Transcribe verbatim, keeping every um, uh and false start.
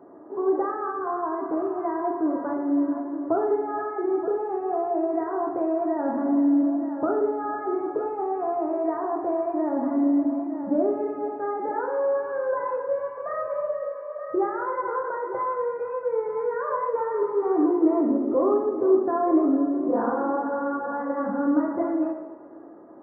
खुदा तेरा सुपन कुरान तेरा पेरहन कुरान तेरा पेरहन तेरे कदम बरसे बरस या रहमतल लिल आलमीन नहीं कोई दूसरा नहीं या रहमतल